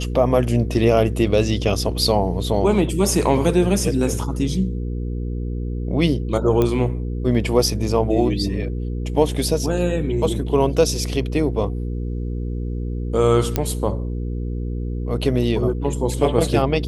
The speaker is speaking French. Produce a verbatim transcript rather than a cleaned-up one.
pas mal d'une télé-réalité basique, hein, sans, sans, Ouais, sans- mais tu vois, c'est en vrai de vrai, c'est de la stratégie, Oui, malheureusement. oui, mais tu vois, c'est des embrouilles. Et C'est... Tu penses que ça, c'est- ouais, tu penses que mais koh c'est scripté ou pas? euh, je pense pas. Ok, mais euh, Honnêtement, je pense tu pas penses pas parce qu'il y a un que mec